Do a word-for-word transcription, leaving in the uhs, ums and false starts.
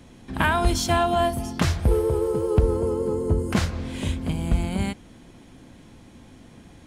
I wish I was.